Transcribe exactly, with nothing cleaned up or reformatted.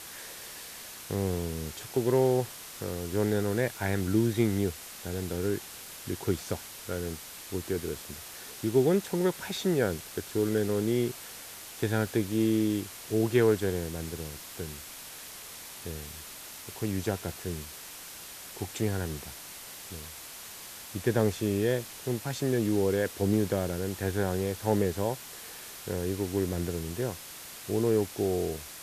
어, 첫 곡으로 어, 존 레논의 I am losing you, 나는 너를 잃고 있어 라는 곡을 띄워드렸습니다. 이 곡은 천구백팔십 년 그러니까 존 레논이 세상을 뜨기 오 개월 전에 만들었던 네, 거의 유작 같은 곡 중에 하나입니다. 네. 이때 당시에 천구백팔십 년 유월에 버뮤다라는 대서양의 섬에서 어, 이 곡을 만들었는데요. 오노 요코